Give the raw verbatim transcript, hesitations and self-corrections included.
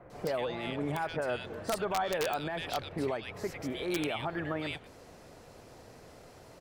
alien. We have to subdivide a, a mesh up to like sixty, eighty, a hundred million